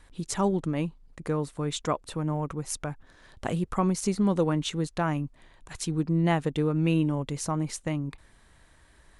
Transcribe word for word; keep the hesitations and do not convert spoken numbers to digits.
He told me," the girl's voice dropped to an awed whisper, "that he promised his mother when she was dying that he would never do a mean or dishonest thing."